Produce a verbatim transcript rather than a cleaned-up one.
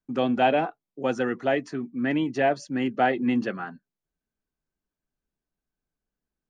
Don Dada was a reply to many jabs made by Ninjaman.